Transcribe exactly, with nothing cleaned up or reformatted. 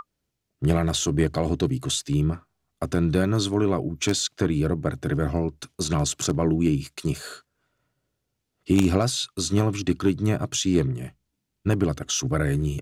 Měla na sobě kalhotový kostým a ten den zvolila účes, který Robert Riverholt znal z přebalů jejich knih. Její hlas zněl vždy klidně a příjemně. Nebyla tak suverénní